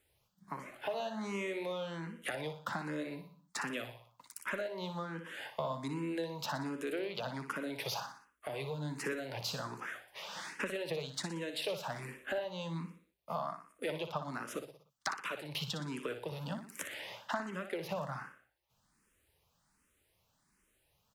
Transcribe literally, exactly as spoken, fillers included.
하나님을 양육하는 자녀, 하나님을 어, 믿는 자녀들을 양육하는 교사, 어, 이거는 대단한 가치라고 봐요. 사실은 제가 이천이 년 칠월 사일 하나님 어, 영접하고 나서 딱 받은 비전이 이거였거든요. 하나님 학교를 세워라.